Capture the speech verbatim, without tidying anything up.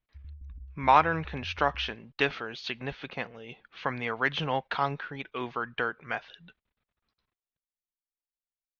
Modern construction differs significantly from the original concrete-over-dirt method.